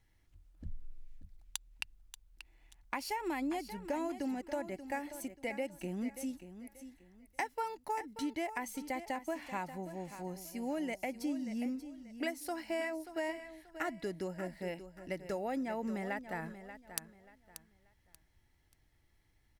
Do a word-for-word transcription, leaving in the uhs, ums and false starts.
Ashama nye dugãwo dometɔ ɖeka si te ɖe ge ŋuti. Eƒe ŋkɔ ɖi ɖe asitsatsa ƒe ha vovovo siwo le edzi yim kple sɔhɛwo ƒe adodo hehe le dɔwɔnyawo me la ta.